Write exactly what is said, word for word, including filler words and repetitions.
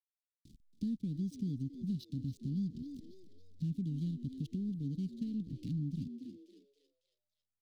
Därför har vi skrivit Värsta bästa livet. Här får du hjälp att förstå både dig själv och andra.